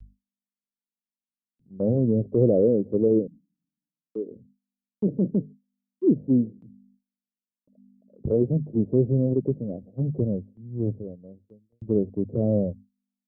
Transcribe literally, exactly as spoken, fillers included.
No, yo escojo la B, solo... Sí, sí. Robinson Crusoe es un hombre que se me hace muy conocido, pero no sé, pero he escuchado